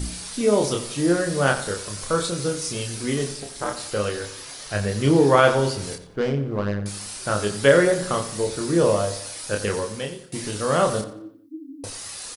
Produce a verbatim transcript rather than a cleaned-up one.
Peals of jeering laughter from persons unseen greeted TikTok's failure, and the new arrivals in this strange land found it very uncomfortable to realize that there were many creatures around them